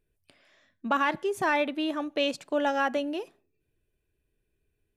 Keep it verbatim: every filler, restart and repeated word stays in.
बाहर की साइड भी हम पेस्ट को लगा देंगे।